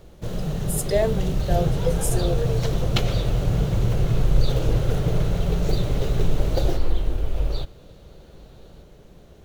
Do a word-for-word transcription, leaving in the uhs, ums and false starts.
Stanley felt exhilarated.